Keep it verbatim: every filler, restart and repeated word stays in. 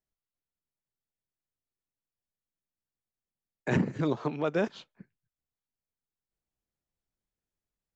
Muhammed Er.